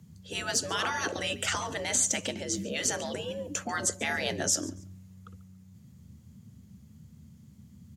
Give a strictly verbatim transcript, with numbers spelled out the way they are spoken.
He was moderately Calvinistic in his views and leaned towards Arianism.